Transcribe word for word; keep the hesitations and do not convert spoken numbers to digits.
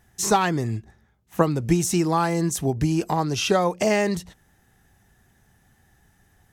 Simon from the B C Lions will be on the show. And